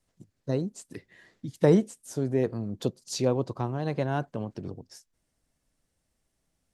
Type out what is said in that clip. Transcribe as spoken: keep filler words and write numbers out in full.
行きたいっつって、行きたいっつって、それで、うん、ちょっと違うこと考えなきゃなって思ってるところです。